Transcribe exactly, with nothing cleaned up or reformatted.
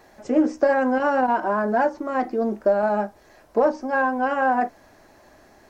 Silstanga anasmat yunka posnganga